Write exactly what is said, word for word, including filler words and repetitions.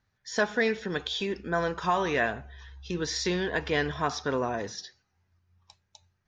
Suffering from acute melancholia, he was soon again hospitalized.